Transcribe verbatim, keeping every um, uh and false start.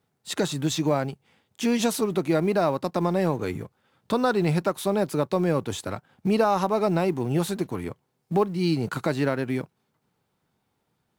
しかしドシゴアに駐車するときはミラーは畳まない方がいいよ。隣に下手くそなやつが止めようとしたらミラー幅がない分寄せてくるよ。ボディにかかじられるよ。